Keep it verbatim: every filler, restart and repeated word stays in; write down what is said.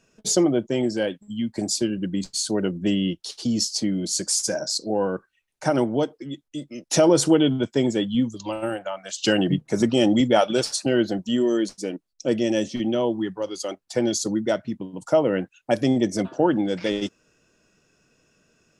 some of the things that you consider to be sort of the keys to success, or kind of what, tell us what are the things that you've learned on this journey? Because again, we've got listeners and viewers, and again, as you know, we're Brothers on Tennis, so we've got people of color, and I think it's important that they